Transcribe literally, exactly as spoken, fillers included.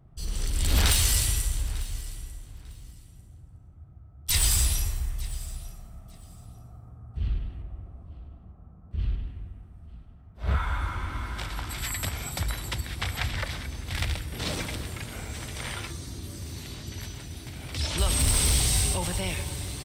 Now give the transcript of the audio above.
Over there.